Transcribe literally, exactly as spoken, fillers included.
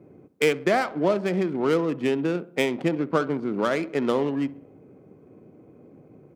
if that wasn't his real agenda and Kendrick Perkins is right, and the only reason